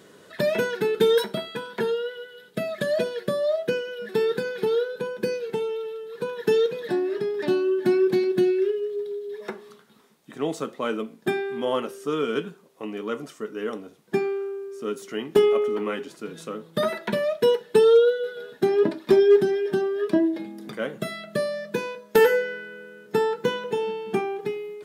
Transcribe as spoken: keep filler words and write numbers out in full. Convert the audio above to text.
You can also play the minor third on the eleventh fret there on the third string up to the major third. So, okay.